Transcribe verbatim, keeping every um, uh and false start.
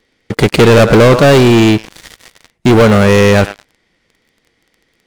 que quiere la pelota y, y bueno, eh,